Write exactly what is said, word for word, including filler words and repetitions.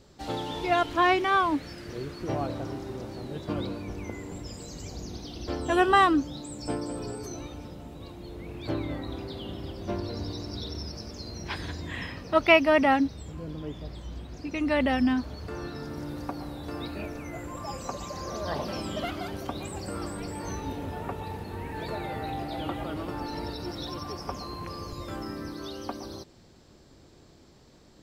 You're up high now. Look at Mom. Okay, go down. You can go down now.